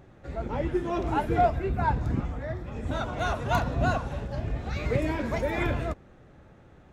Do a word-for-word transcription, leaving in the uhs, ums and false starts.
Haydi